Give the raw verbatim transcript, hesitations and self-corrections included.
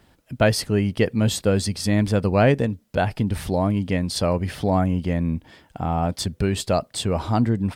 basically get most of those exams out of the way, then back into flying again. So I'll be flying again uh, to boost up to one hundred